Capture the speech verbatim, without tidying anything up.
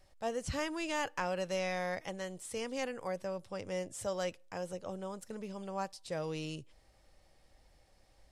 by the time we got out of there, and then Sam had an ortho appointment, so like I was like, oh, no one's going to be home to watch Joey.